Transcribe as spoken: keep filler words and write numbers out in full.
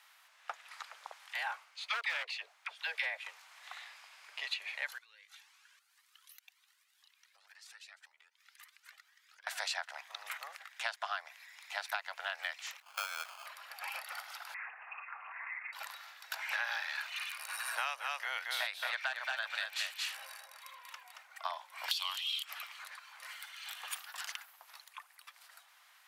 Yeah. Snook action. Snook action. Get you. Every glade. Look at this fish after me, dude. Look at that fish after me. Uh-huh. Cast behind me. Cast back up in that niche. Uh, no, no, good. good. Hey, hey, get back get up back in that, that niche. Oh, I'm sorry.